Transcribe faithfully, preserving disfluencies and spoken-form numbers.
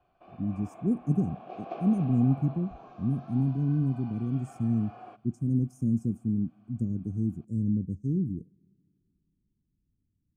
We just we, again, I'm not blaming people. I'm not, I'm not blaming everybody. I'm just saying we're trying to make sense of human dog behavior, animal behavior.